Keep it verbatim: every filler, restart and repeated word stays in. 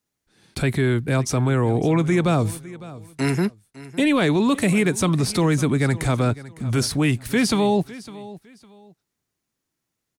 take her out somewhere, or all of the above. Mm-hmm. Anyway, we'll look ahead at some of the stories that we're going to cover this week. First of all,